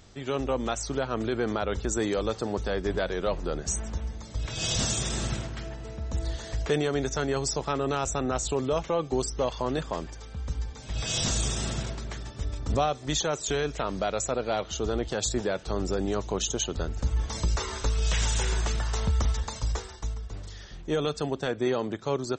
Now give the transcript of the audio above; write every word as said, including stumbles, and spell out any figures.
ایران را مسئول حمله به مراکز ایالات متحده در عراق دانست. بنیامین نتانیاهو سخنان حسن نصرالله را گستاخانه خواند. و بیش از چهل تن بر اثر غرق شدن کشتی در تانزانیا کشته شدند. ایالات متحده آمریکا روز